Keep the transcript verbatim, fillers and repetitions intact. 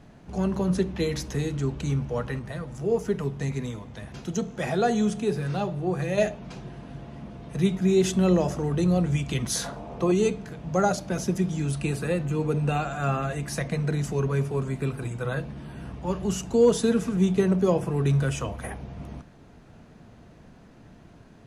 कौन कौन से ट्रेड्स थे जो कि इम्पॉर्टेंट हैं, वो फिट होते हैं कि नहीं होते हैं। तो जो पहला यूज़ केस है ना वो है recreational off roading on weekends. तो ये एक बड़ा स्पेसिफिक यूज़ केस है। जो बंदा एक secondary four by four vehicle खरीद रहा है और उसको सिर्फ वीकेंड पे ऑफ रोडिंग का शौक है,